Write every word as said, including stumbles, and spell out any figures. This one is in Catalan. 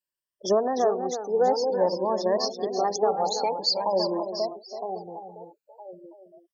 Zones arbustives i herboses i clars d'aigua secs o humides.